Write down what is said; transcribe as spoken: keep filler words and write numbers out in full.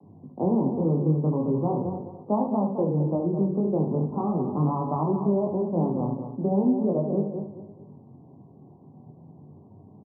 and in a reasonable way. Start by stating that you can present with time on our volunteer and candle. Then get a